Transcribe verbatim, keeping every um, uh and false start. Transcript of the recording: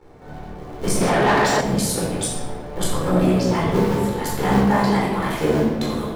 Desear hablar hasta mis sueños, los colores, la luz, las plantas, la decoración, todo.